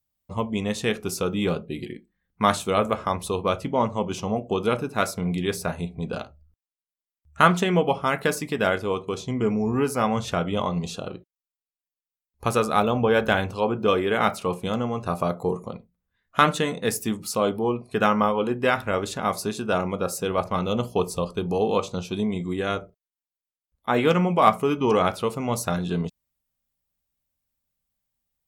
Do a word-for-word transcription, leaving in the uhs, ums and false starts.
آنها بینش اقتصادی یاد بگیرید. مشورت و همصحبتی با آنها به شما قدرت تصمیم گیری صحیح می‌دهد. همچنین ما با هر کسی که در ارتباط باشیم به مرور زمان شبیه آن می‌شویم. پس از الان باید در انتخاب دایره اطرافیانمون تفکر کنیم. همچنین استیو سایبول که در مقاله ده روش افزایش درآمد از ثروتمندان خودساخته با او آشنا شدیم میگوید عیار ما با افراد دور و اطراف ما سنجه میشه.